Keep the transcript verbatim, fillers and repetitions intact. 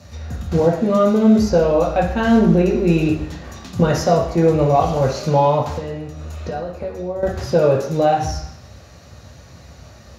working on them. So I found lately myself doing a lot more small, thin, delicate work, so it's less